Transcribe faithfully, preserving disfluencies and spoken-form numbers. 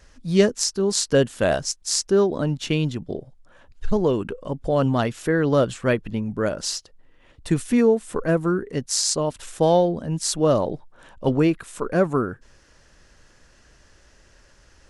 yet still steadfast, still unchangeable, pillowed upon my fair love's ripening breast, to feel forever its soft fall and swell, awake forever